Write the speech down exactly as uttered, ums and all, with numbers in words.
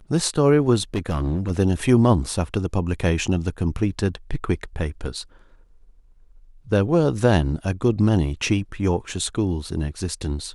This story was begun within a few months after the publication of the completed Pickwick Papers. There were then a good many cheap Yorkshire schools in existence.